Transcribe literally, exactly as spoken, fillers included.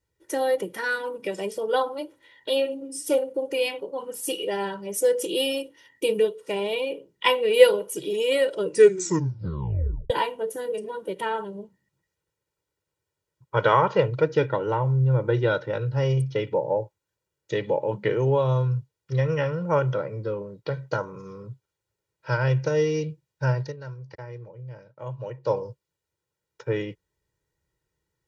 chơi thể thao kiểu đánh cầu lông ấy. Em trên công ty em cũng có một chị là ngày xưa chị tìm được cái anh người yêu của chị ở trên sân. Là anh có chơi cái môn thể thao này không? Hồi đó thì anh có chơi cầu lông, nhưng mà bây giờ thì anh hay chạy bộ. Chạy bộ kiểu ờ, ngắn ngắn thôi, đoạn đường chắc tầm hai tới hai tới năm cây mỗi ngày, ờ, mỗi tuần. Thì